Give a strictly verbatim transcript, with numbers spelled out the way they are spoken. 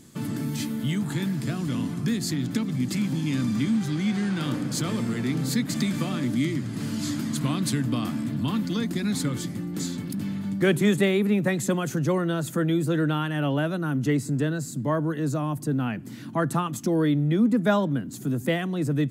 You can count on. This is W T V M News Leader nine, celebrating sixty-five years. Sponsored by Montlick and Associates. Good Tuesday evening. Thanks so much for joining us for News Leader nine at eleven. I'm Jason Dennis. Barbara is off tonight. Our top story, new developments for the families of the